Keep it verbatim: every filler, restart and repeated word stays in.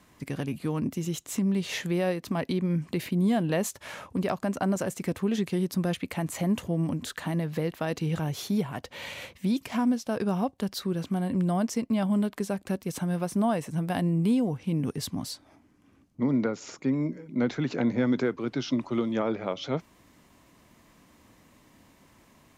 Die Religion, die sich ziemlich schwer jetzt mal eben definieren lässt und ja auch ganz anders als die katholische Kirche zum Beispiel kein Zentrum und keine weltweite Hierarchie hat. Wie kam es da überhaupt dazu, dass man dann im neunzehnten Jahrhundert gesagt hat, jetzt haben wir was Neues, jetzt haben wir einen Neo-Hinduismus? Nun, das ging natürlich einher mit der britischen Kolonialherrschaft.